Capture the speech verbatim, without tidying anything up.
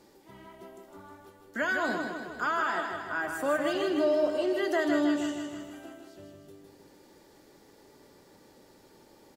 Brown. R. R for rainbow. Indradhanush.